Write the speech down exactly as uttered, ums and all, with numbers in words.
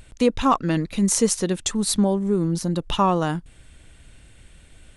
The apartment consisted of two small rooms and a parlor.